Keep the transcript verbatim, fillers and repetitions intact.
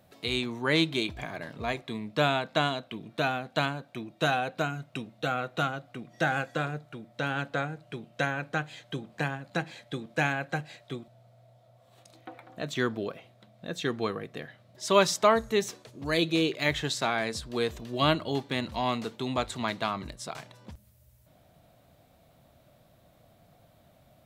a reggae pattern, like do da da do da da do da da do da da do da da do da da do da da do da da do da da do. That's your boy. That's your boy right there. So I start this reggae exercise with one open on the tumba to my dominant side.